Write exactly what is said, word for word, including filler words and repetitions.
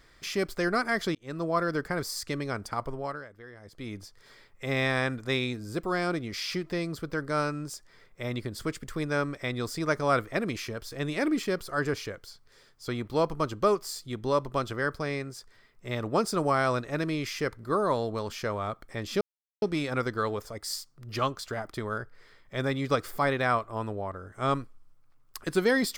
ships. They're not actually in the water. They're kind of skimming on top of the water at very high speeds. And they zip around and you shoot things with their guns and you can switch between them and you'll see like a lot of enemy ships. And the enemy ships are just ships. So you blow up a bunch of boats, you blow up a bunch of airplanes, and once in a while an enemy ship girl will show up and she'll be another girl with like junk strapped to her. And then you like fight it out on the water. Um, it's a very